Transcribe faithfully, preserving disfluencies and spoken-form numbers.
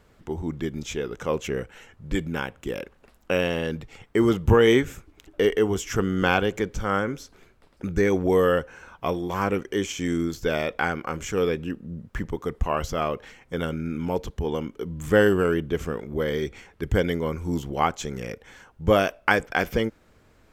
people who didn't share the culture did not get. And it was brave. It, it was traumatic at times. There were a lot of issues that I'm, I'm sure that you, people could parse out in a multiple, um, very, very different way, depending on who's watching it. But I, I think